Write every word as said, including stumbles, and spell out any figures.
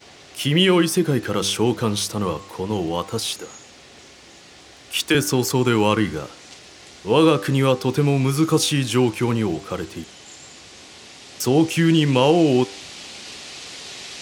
君を異世界から召喚したのはこの私だ。来て早々で悪いが、我が国はとても難しい状況に置かれている。早急に魔王を